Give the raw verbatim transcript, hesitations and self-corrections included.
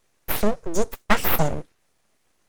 sont dites arsènes.